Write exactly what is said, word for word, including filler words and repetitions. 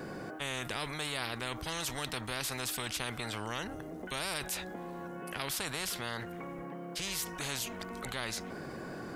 And um, yeah, the opponents weren't the best on this FUT Champions run, but I will say this, man. He's his guys.